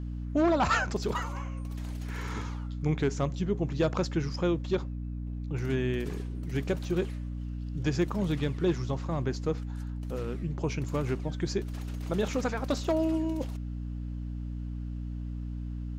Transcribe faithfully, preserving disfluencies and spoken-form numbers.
Oh là là, attention. Donc c'est un petit peu compliqué. Après, ce que je vous ferai au pire, je vais, je vais capturer des séquences de gameplay, je vous en ferai un best-of euh, une prochaine fois. Je pense que c'est la meilleure chose à faire. Attention!